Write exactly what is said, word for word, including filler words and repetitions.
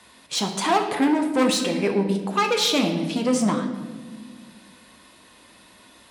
Shall tell Colonel Forster it will be quite a shame if he does not.